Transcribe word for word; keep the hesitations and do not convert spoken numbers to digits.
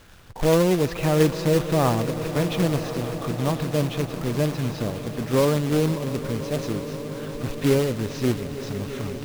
quarrel was carried so far that the French minister could not venture to present himself at the drawing-room of the princesses for fear of receiving some affront.